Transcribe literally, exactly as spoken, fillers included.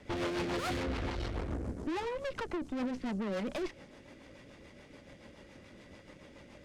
Lo único que quiero saber es